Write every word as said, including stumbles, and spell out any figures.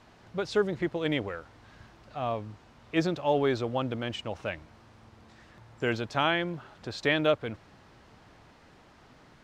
But serving people anywhere uh, isn't always a one-dimensional thing. There's a time to stand up and